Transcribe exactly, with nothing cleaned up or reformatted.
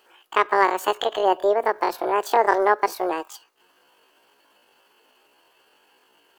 cap a la recerca creativa del personatge o del nou personatge.